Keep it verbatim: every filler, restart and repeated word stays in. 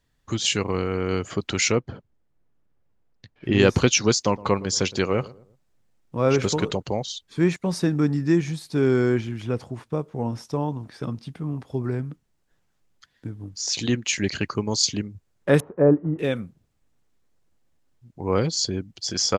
coup sur euh, Photoshop. Et Oui, après, tu vois, c'est encore le message d'erreur. ouais, Je sais ouais, je pas ce que pense, t'en penses. oui, je pense que c'est une bonne idée, juste euh, je, je la trouve pas pour l'instant, donc c'est un petit peu mon problème. Mais bon. Slim, tu l'écris comment, Slim? S L I M. Ouais, c'est c'est ça.